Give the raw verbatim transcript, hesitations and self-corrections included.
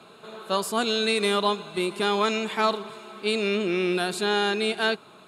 فصل لربك وانحر إن شانئك